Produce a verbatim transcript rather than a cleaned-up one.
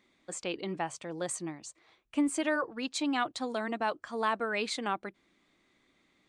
estate investor listeners, consider reaching out to learn about collaboration opportunities.